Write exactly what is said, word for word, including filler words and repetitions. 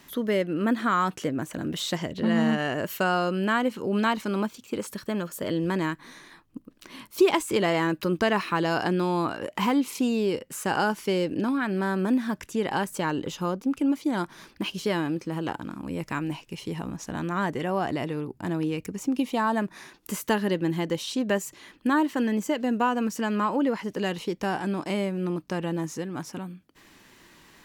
الخصوبة منها عاطلة مثلا بالشهر، فبنعرف وبنعرف إنه ما في كتير استخدام لوسائل المنع. في أسئلة يعني بتنطرح على أنه هل في ثقافة نوعا ما منها كتير قاسية على الإجهاض؟ يمكن ما فينا نحكي فيها مثل هلأ أنا وياك عم نحكي فيها مثلا عادي رواق لألو أنا وياك، بس يمكن في عالم تستغرب من هذا الشيء. بس نعرف أن النساء بين بعضها مثلا معقولة واحدة تقول لرفيقتها أنه إيه إنه مضطرة نزل مثلا.